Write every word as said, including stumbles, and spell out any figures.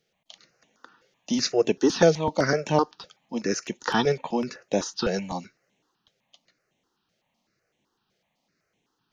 Dies wurde bisher so gehandhabt, und es gibt keinen Grund, das zu ändern.